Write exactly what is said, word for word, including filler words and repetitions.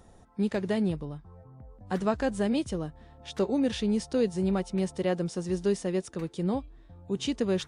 никогда не было. Адвокат заметила, что умерший не стоит занимать место рядом со звездой советского кино, учитывая, что